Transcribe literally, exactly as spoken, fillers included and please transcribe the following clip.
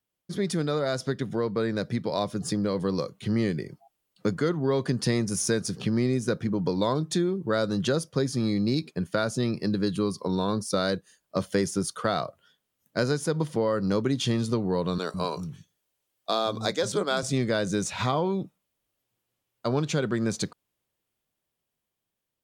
This brings me to another aspect of world building that people often seem to overlook: community. A good world contains a sense of communities that people belong to, rather than just placing unique and fascinating individuals alongside a faceless crowd. As I said before, nobody changed the world on their own. Um, I guess what I'm asking you guys is how, I want to try to bring this to